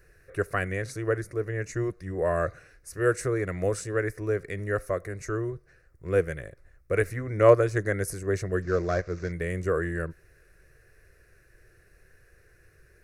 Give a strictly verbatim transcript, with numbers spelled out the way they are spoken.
You're financially ready to live in your truth. You are spiritually and emotionally ready to live in your fucking truth. Live in it. But if you know that you're in a situation where your life is in danger or you're